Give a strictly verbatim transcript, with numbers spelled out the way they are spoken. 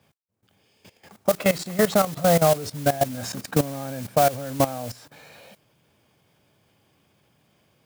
Okay, so here's how I'm playing all this madness that's going on in five hundred miles.